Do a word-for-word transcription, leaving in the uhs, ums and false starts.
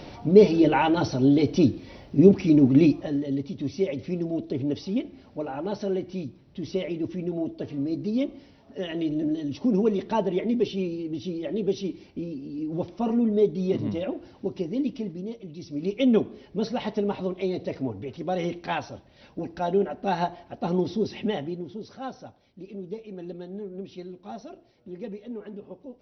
ما هي العناصر التي يمكن لي التي تساعد في نمو الطفل نفسيا والعناصر التي تساعد في نمو الطفل ماديا، يعني شكون هو اللي قادر يعني باش باش يعني باش يوفر له الماديات نتاعو، وكذلك البناء الجسمي، لانه مصلحه المحظوظ اين تكمن باعتباره قاصر، والقانون عطاها عطاه نصوص حماه بنصوص خاصه، لانه دائما لما نمشي للقاصر نلقى بانه عنده حقوق